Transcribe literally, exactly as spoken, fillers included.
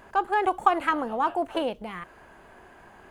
ก็เพื่อนทุกคนทำเหมือนกับว่ากูผิดอ่ะ